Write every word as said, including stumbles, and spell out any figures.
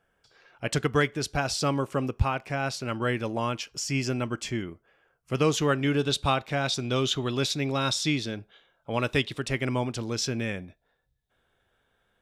I took a break this past summer from the podcast, and I'm ready to launch season number two. For those who are new to this podcast and those who were listening last season, I want to thank you for taking a moment to listen in.